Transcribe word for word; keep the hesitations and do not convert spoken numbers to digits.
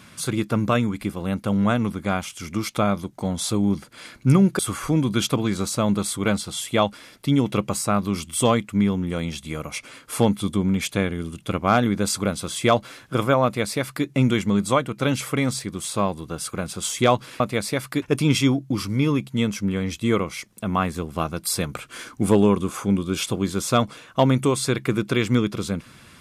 Seria também o equivalente a um ano de gastos do Estado com saúde. Nunca o Fundo de Estabilização da Segurança Social tinha ultrapassado os dezoito mil milhões de euros. Fonte do Ministério do Trabalho e da Segurança Social revela à T S F que, em dois mil e dezoito, a transferência do saldo da Segurança Social à T S F que atingiu os mil e quinhentos milhões de euros, a mais elevada de sempre. O valor do Fundo de Estabilização aumentou cerca de três mil e trezentos